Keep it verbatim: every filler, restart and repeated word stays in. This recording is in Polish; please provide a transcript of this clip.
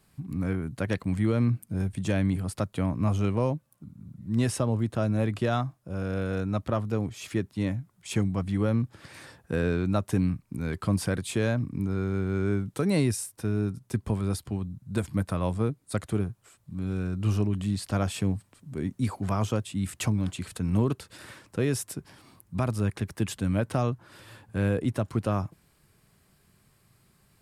Tak jak mówiłem, widziałem ich ostatnio na żywo. Niesamowita energia. Naprawdę świetnie się bawiłem na tym koncercie. To nie jest typowy zespół death metalowy, za który dużo ludzi stara się ich uważać i wciągnąć ich w ten nurt. To jest bardzo eklektyczny metal i ta płyta